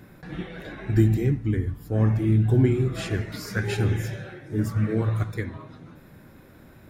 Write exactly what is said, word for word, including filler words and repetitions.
The gameplay for the Gumi ship sections is more akin.